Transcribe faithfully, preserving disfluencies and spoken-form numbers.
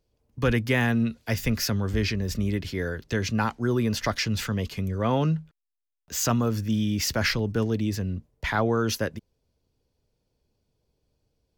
But again, I think some revision is needed here. There's not really instructions for making your own. Some of the special abilities and powers that the